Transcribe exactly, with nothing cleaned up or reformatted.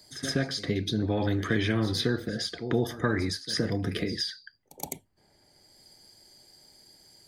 Sex tapes involving Prejean surfaced. Both parties settled the case.